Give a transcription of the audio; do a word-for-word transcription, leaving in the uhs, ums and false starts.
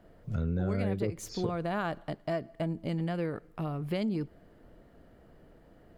And well, we're going to have to explore so. that at, at, at in another uh, venue.